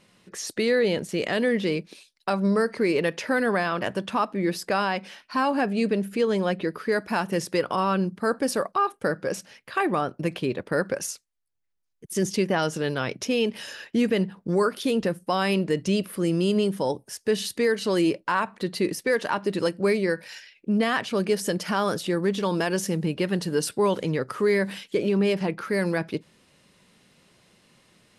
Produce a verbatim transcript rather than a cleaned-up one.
experience the energy of Mercury in a turnaround at the top of your sky. How have you been feeling like your career path has been on purpose or off purpose? Chiron, the key to purpose. Since two thousand nineteen, you've been working to find the deeply meaningful, spiritually aptitude, spiritual aptitude, like where your natural gifts and talents, your original medicine be given to this world in your career, yet you may have had career and reputation